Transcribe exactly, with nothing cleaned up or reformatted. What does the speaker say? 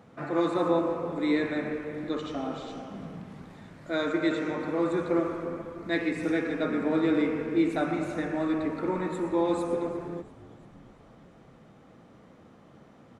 Kroz ovo vrijeme do čašća. E, vidjet ćemo kroz jutro, neki su rekli da bi voljeli i za mise moliti krunicu Gospodu.